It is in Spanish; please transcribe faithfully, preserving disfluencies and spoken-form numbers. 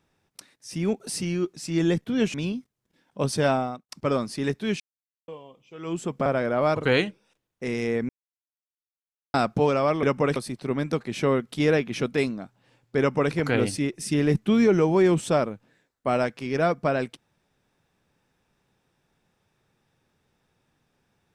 Si, si, si el estudio a mí, o sea, perdón, si el estudio yo, yo lo uso para grabar, okay. eh, nada, puedo grabarlo pero por los instrumentos que yo quiera y que yo tenga. Pero, por ejemplo, okay. si, si el estudio lo voy a usar para que gra para el